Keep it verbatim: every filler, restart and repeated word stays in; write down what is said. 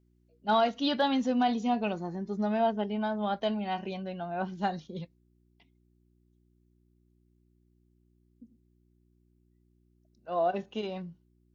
No, es que yo también soy malísima con los acentos. No me va a salir nada, me voy a terminar riendo y no me va a salir. No, es que